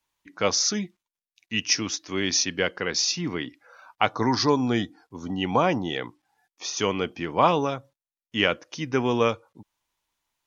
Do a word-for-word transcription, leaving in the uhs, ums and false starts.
косы и, чувствуя себя красивой, окруженной вниманием, все напевала и откидывала